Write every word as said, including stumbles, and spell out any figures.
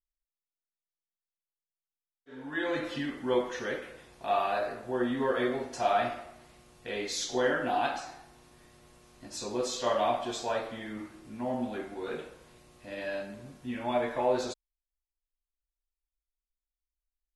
Really cute rope trick uh, where you are able to tie a square knot. And so let's start off just like you normally would. And you know why they call this a